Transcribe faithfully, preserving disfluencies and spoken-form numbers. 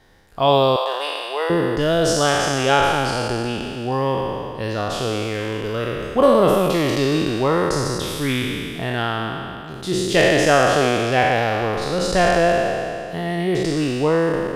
Although does lack some of the options of delete world, as I'll show you here a little bit later. What I'm going to feature is delete words since it's free, and um, just check this out. I'll show you exactly how it works. So let's tap that, and here's delete word.